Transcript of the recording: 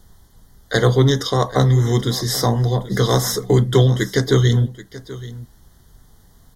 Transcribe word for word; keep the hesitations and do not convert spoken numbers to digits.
Elle renaîtra à nouveau de ses cendres grâce au don de Catherine.